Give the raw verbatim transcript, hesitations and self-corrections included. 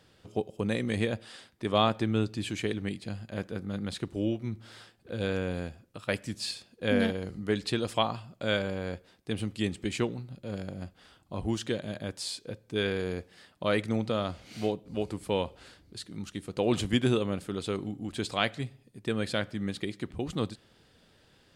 runde af med her, det var det med de sociale medier, at, at man, man skal bruge dem øh, rigtigt, øh, ja. vel til og fra, øh, dem som giver inspiration, øh, og huske, at, at øh, og ikke nogen, der, hvor, hvor du får måske får dårlig samvittighed, og man føler sig u- utilstrækkelig. Det har man ikke sagt, at de mennesker ikke skal poste noget.